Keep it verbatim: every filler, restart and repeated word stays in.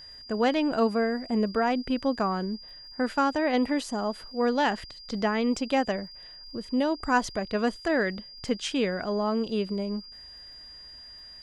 The wedding over and the bride people gone, her father and herself were left to dine together, with no prospect of a third to cheer a long evening.